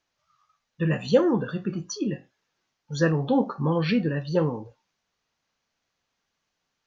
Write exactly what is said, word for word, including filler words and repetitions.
De la viande ! répétait-il, nous allons donc manger de la viande !